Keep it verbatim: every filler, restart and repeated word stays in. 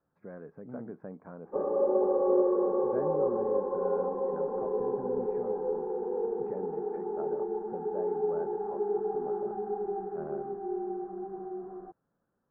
Australia. It's exactly mm. the same kind of thing. Venial is, uh, you know, properties, and the insurers will generally pick that up, so they wear the cost for some of that. Um,